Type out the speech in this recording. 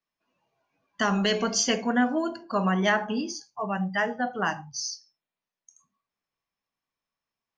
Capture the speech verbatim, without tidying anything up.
També pot ser conegut com a llapis o ventall de plans.